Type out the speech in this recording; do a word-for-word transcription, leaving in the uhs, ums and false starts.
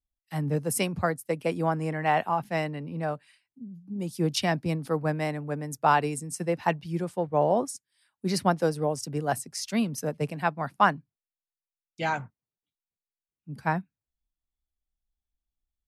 and they're the same parts that get you on the internet often and, you know, make you a champion for women and women's bodies. And so they've had beautiful roles. We just want those roles to be less extreme so that they can have more fun. Yeah. Okay.